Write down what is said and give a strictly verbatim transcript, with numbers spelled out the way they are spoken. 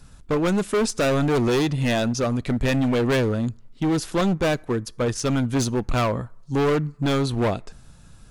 But when the first islander laid hands on the companionway railing, he was flung backwards by some invisible power, Lord knows what.